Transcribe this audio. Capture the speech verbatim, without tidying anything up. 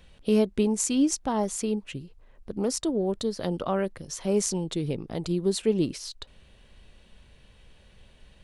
He had been seized by a sentry, but Mister Waters and Oricus hastened to him, and he was released.